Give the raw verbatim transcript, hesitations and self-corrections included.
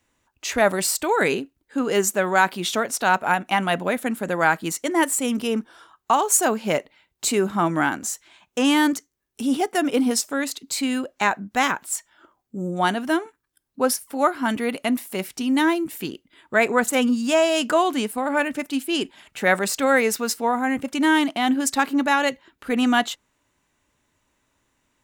Trevor Story, who is the Rockies shortstop um, and my boyfriend for the Rockies, in that same game also hit two home runs. And he hit them in his first two at-bats. One of them was four hundred fifty-nine feet, right? We're saying, yay, Goldie, four hundred fifty feet. Trevor Story's was four hundred fifty-nine, and who's talking about it? Pretty much